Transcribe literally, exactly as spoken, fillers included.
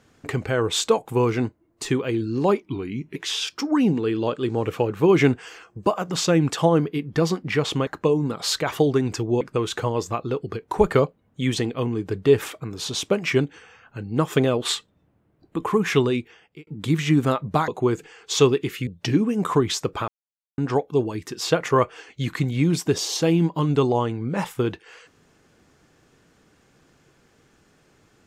Compare a stock version to a lightly, extremely lightly modified version, but at the same time it doesn't just make bone that scaffolding to work those cars that little bit quicker, using only the diff and the suspension, and nothing else. But crucially, it gives you that back with, so that if you do increase the power and drop the weight, et cetera, you can use this same underlying method